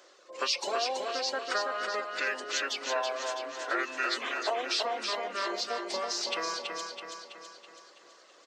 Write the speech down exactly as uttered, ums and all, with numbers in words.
As cold as the guy that thinks it's proud, and is also known as the buster.